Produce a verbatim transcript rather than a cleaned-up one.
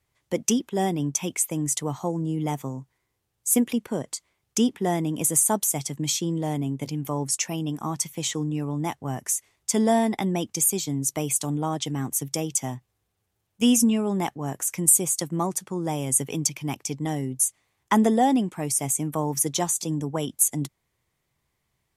But deep learning takes things to a whole new level. Simply put, deep learning is a subset of machine learning that involves training artificial neural networks to learn and make decisions based on large amounts of data. These neural networks consist of multiple layers of interconnected nodes, and the learning process involves adjusting the weights and